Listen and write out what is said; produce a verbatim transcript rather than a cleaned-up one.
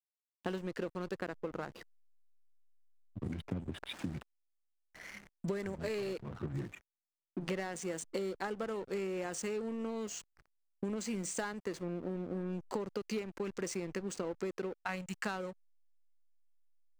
a los micrófonos de Caracol Radio. Buenas tardes, Cristina. Bueno, eh, gracias. Eh, Álvaro, eh, hace unos, unos instantes, un, un, un corto tiempo, el presidente Gustavo Petro ha indicado